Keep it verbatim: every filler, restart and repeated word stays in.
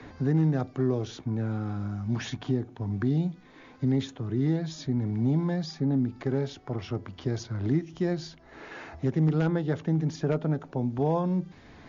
δεν είναι απλώς μια μουσική εκπομπή, είναι ιστορίες, είναι μνήμες, είναι μικρές προσωπικές αλήθειες, γιατί μιλάμε για αυτήν την σειρά των εκπομπών